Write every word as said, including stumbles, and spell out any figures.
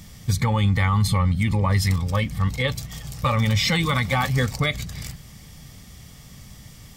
is going down, so I'm utilizing the light from it. But I'm going to show you what I got here quick.